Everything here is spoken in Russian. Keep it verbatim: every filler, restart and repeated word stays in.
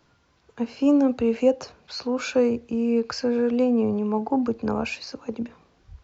афина привет слушай и к сожалению не могу быть на вашей свадьбе